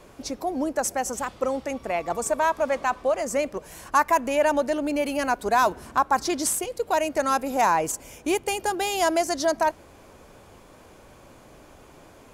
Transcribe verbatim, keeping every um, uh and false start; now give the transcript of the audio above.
Com muitas peças à pronta entrega. Você vai aproveitar, por exemplo, a cadeira modelo Mineirinha Natural a partir de cento e quarenta e nove reais. E tem também a mesa de jantar